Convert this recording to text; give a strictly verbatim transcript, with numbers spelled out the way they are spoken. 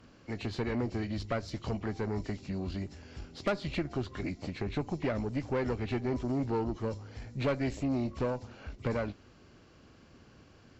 necessariamente degli spazi completamente chiusi, spazi circoscritti, cioè ci occupiamo di quello che c'è dentro un involucro già definito per al